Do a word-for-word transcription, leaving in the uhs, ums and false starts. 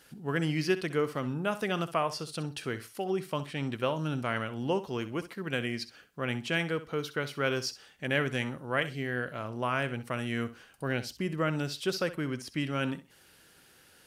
We're going to use it to go from nothing on the file system to a fully functioning development environment locally with Kubernetes, running Django, Postgres, Redis, and everything right here uh, live in front of you. We're going to speed run this just like we would speed run